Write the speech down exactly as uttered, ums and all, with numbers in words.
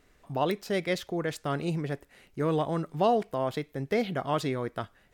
valitsee keskuudestaan ihmiset, joilla on valtaa sitten tehdä asioita